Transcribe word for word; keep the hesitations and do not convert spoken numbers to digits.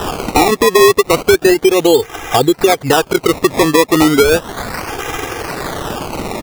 Antibiotic ಅಷ್ಟೇ ಕೇಳ್ತಿರೋದು, ಅದಕ್ಕೆ ಯಾಕೆ ಡಾಕ್ಟರ್ ಪ್ರಿಸ್ಕ್ರಿಪ್ಷನ್ ಬೇಕು ನಿಮ್ಗೆ?